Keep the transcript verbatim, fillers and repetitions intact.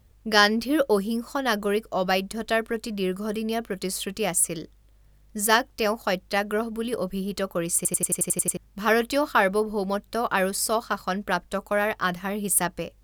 গান্ধীৰ অহিংস নাগৰিক অবাধ্যতাৰ প্ৰতি দীৰ্ঘদিনীয়া প্ৰতিশ্ৰুতি আছিল, যাক তেওঁ সত্যাগ্ৰহ বুলি অভিহিত কৰিছিল, ভাৰতীয় সাৰ্বভৌমত্ব আৰু স্বশাসন প্ৰাপ্ত কৰাৰ আধাৰ হিচাপে।